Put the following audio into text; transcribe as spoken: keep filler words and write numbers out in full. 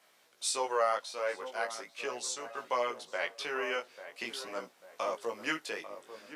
silver oxide, which actually kills superbugs, bacteria, keeps them uh, from mutating.